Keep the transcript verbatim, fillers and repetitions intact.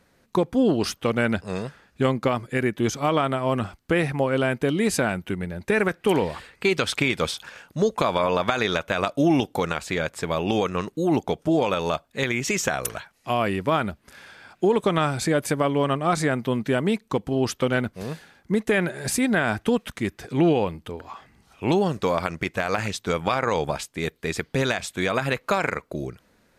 Mikko Puustonen, mm. jonka erityisalana on pehmoeläinten lisääntyminen. Tervetuloa. Kiitos, kiitos. Mukava olla välillä täällä ulkona sijaitsevan luonnon ulkopuolella, eli sisällä. Aivan. Ulkona sijaitsevan luonnon asiantuntija Mikko Puustonen, mm? miten sinä tutkit luontoa? Luontoahan pitää lähestyä varovasti, ettei se pelästy ja lähde karkuun.